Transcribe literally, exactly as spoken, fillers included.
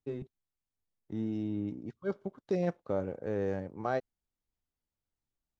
E, e foi há pouco tempo, cara. É, mas